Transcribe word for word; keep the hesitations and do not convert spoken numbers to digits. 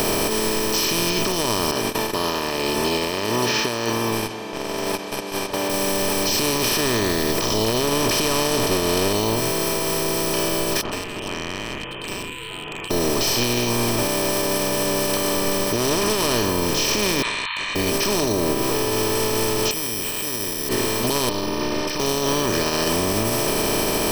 七段百年生，心似同漂泊。五心无论去住，俱是梦中人。